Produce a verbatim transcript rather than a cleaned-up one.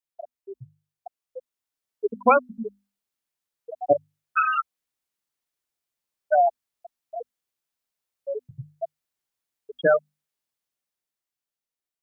The question is, uh,